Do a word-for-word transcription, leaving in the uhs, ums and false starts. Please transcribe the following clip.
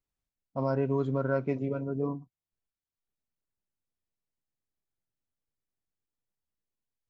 हमारे रोजमर्रा के जीवन में जो।